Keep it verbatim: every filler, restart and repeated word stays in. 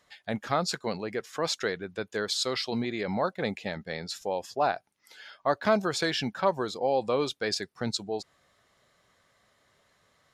and consequently get frustrated that their social media marketing campaigns fall flat. Our conversation covers all those basic principles